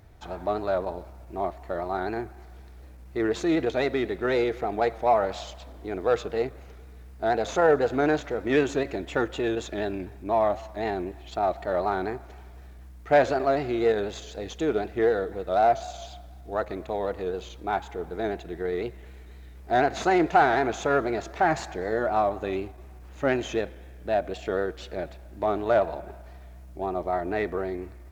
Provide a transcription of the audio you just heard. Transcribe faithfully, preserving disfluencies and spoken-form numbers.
at Bun Level, North Carolina. He received his A B degree from Wake Forest University and has served as minister of music in churches in North and South Carolina. Presently, he is a student here with us, working toward his Master of Divinity degree, and at the same time is serving as pastor of the Friendship Baptist Church at Bun Level, one of our neighboring